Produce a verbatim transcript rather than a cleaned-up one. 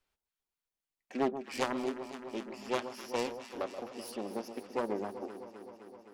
Claude Jarmet exerçait la profession d'inspecteur des impôts.